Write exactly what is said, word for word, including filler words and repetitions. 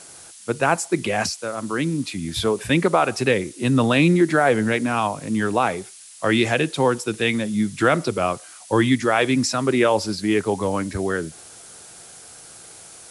But that's the guest that I'm bringing to you. So think about it today. In the lane you're driving right now in your life, are you headed towards the thing that you've dreamt about, or are you driving somebody else's vehicle going to where